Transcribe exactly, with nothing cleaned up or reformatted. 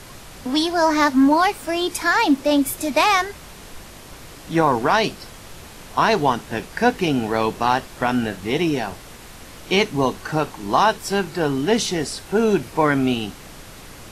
We will have more free time thanks to them. You're right. I want the cooking robot from the video. It will cook lots of delicious food for me.